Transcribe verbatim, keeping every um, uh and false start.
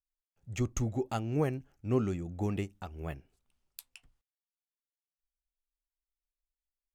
Jotugo ang'wen noloyo gonde ang'wen.